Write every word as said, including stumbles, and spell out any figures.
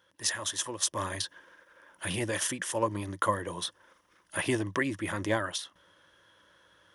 This house is full of spies. I hear their feet follow me in the corridors. I hear them breathe behind the arras.